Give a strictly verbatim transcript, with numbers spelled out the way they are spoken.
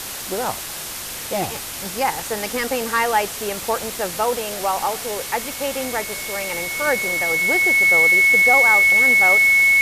without. Yeah. Yes, and the campaign highlights the importance of voting while also educating, registering, and encouraging those with disabilities to go out and vote